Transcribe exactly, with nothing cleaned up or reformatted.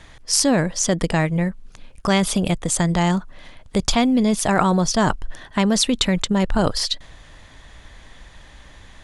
"Sir," said the gardener, glancing at the sundial, "the ten minutes are almost up. I must return to my post."